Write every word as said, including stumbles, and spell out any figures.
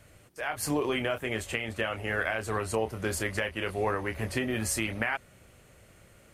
Absolutely nothing has changed down here as a result of this executive order. We continue to see mass